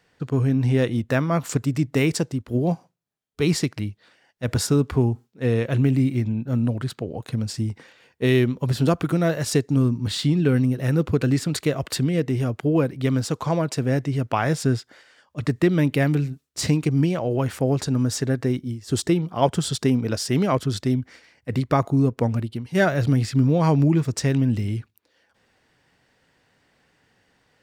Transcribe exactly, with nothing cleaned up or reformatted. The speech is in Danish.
på hende her i Danmark, fordi de data, de bruger, basically, er baseret på øh, almindelig en, en nordisk sprog, kan man sige. Øhm, og hvis man så begynder at sætte noget machine learning eller andet på, der ligesom skal optimere det her og bruge det, jamen så kommer det til at være de her biases, og det er det, man gerne vil tænke mere over i forhold til, når man sætter det i system, autosystem eller semi-autosystem, at de ikke bare går ud og bonker det igennem. Her, altså man kan sige, min mor har jo mulighed for at tale med en læge.